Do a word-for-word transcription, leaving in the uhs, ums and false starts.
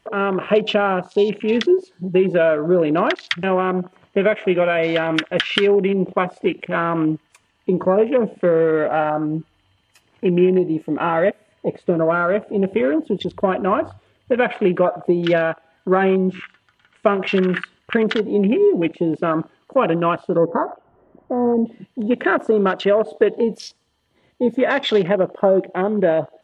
Um, H R C fuses. These are really nice. Now, um, they've actually got a, um, a shielding plastic um, enclosure for um, immunity from R F, external R F interference, which is quite nice. They've actually got the uh, range functions printed in here, which is um, quite a nice little touch. And you can't see much else, but it's if you actually have a poke under